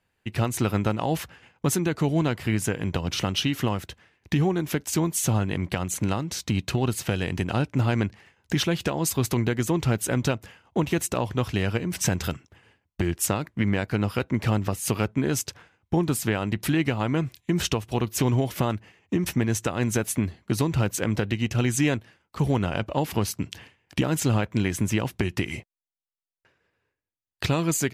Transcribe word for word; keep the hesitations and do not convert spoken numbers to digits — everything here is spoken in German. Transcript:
Die Kanzlerin dann auf, was in der Corona-Krise in Deutschland schiefläuft. Die hohen Infektionszahlen im ganzen Land, die Todesfälle in den Altenheimen, die schlechte Ausrüstung der Gesundheitsämter und jetzt auch noch leere Impfzentren. Bild sagt, wie Merkel noch retten kann, was zu retten ist. Bundeswehr an die Pflegeheime, Impfstoffproduktion hochfahren, Impfminister einsetzen, Gesundheitsämter digitalisieren, Corona-App aufrüsten. Die Einzelheiten lesen Sie auf Bild punkt de. Klares Signal